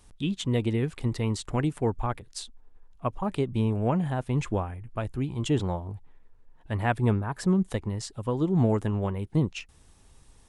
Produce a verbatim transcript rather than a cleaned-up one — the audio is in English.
Each negative contains twenty-four pockets, a pocket being one half inch wide by three inches long, and having a maximum thickness of a little more than one eighth inch.